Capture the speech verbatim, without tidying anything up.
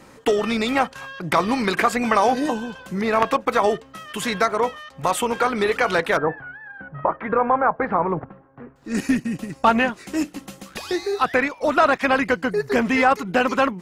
ਤੋੜਨੀ ਨਹੀਂ ਆ ਗੱਲ ਨੂੰ ਮਿਲਖਾ ਸਿੰਘ ਬਣਾਓ ਮੇਰਾ ਮਤਲਬ ਭਜਾਓ ਤੁਸੀਂ ਇਦਾਂ ਕਰੋ ਬਸ ਉਹਨੂੰ ਕੱਲ ਮੇਰੇ ਘਰ ਲੈ ਕੇ ਆ ਜਾਓ ਬਾਕੀ ਡਰਾਮਾ ਮੈਂ ਆਪੇ ਸਾਂਭ ਲਊਂ ਪਾਨਿਆ ਆ ਤੇਰੀ ਉਹਨਾਂ ਰੱਖਣ ਵਾਲੀ ਗੰਦੀ ਆਦਤ ਦਿਨ ਬ ਦਿਨ